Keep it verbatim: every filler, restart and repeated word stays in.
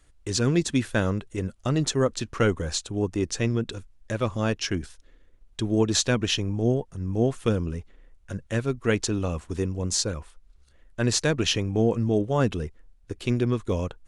is only to be found in uninterrupted progress toward the attainment of ever higher truth, toward establishing more and more firmly an ever greater love within oneself, and establishing more and more widely the kingdom of God